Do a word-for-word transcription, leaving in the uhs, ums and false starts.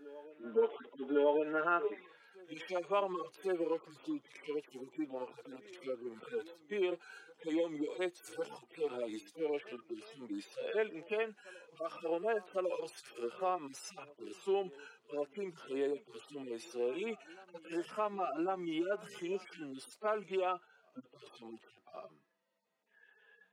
לאורן נהרי. לשעבר מרצה וראש נשיאות תקשורת שירותית במחלקת התקשורת במכללת ספיר, כיום יועץ וחוקר ההיסטוריה של פרסום בישראל. אם כן, באחרונה יצא לאור ספרך מסע פרסום, פרקים בחיי הפרסום הישראלי, הכריכה מעלה מיד חיוך של נוסטלגיה בפרסומות של פעם.